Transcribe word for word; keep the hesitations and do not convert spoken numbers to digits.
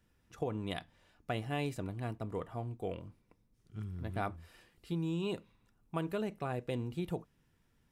ชนเนี่ยไปให้สำนักงานตำรวจฮ่องกงนะครับทีนี้มันก็เลยกลายเป็นที่ถก